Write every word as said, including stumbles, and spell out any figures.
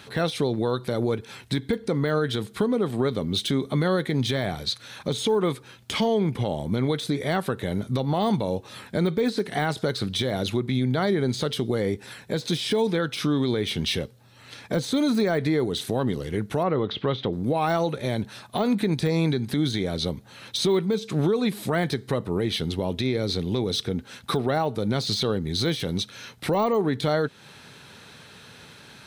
orchestral work that would depict the marriage of primitive rhythms to American jazz, a sort of tone poem in which the African, the mambo, and the basic aspects of jazz would be united in such a way as to show their true relationship. As soon as the idea was formulated, Prado expressed a wild and uncontained enthusiasm. So amidst really frantic preparations, while Diaz and Lewis corralled the necessary musicians, Prado retired